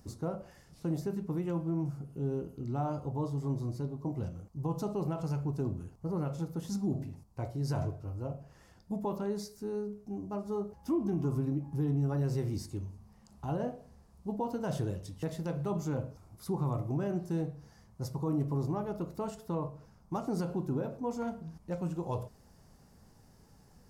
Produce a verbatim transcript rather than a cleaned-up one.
to niestety powiedziałbym y, dla obozu rządzącego komplement. Bo co to oznacza zakłute łby? No to znaczy, że ktoś jest głupi. Taki jest zarzut, prawda? Głupota jest y, bardzo trudnym do wyeliminowania zjawiskiem, ale głupotę da się leczyć. Jak się tak dobrze wsłucha w argumenty, na spokojnie porozmawia, to ktoś, kto ma ten zakłuty łeb, może jakoś go odkryć.